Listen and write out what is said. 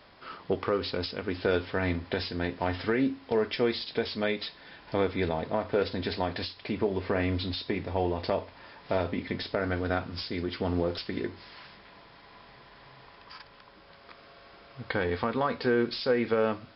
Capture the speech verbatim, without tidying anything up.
or process every third frame decimate by three, or a choice to decimate however you like. I personally just like to keep all the frames and speed the whole lot up, uh, but you can experiment with that and see which one works for you. Okay, if I'd like to save a,